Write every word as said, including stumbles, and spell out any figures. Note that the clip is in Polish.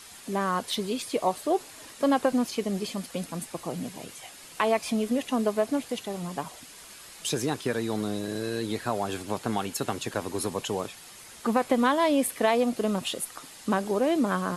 dla trzydziestu osób, to na pewno z siedemdziesiąt pięć tam spokojnie wejdzie. A jak się nie zmieszczą do wewnątrz, to jeszcze na dachu. Przez jakie rejony jechałaś w Gwatemali? Co tam ciekawego zobaczyłaś? Gwatemala jest krajem, który ma wszystko. Ma góry, ma